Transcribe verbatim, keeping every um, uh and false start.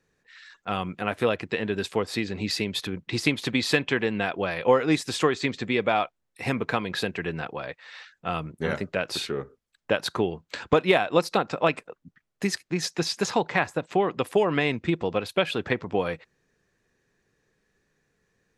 Um, and I feel like at the end of this fourth season, he seems to he seems to be centered in that way, or at least the story seems to be about him becoming centered in that way. Um, yeah, and I think that's sure. that's cool. But yeah, let's not t- like these these this this whole cast, that four the four main people, but especially Paperboy.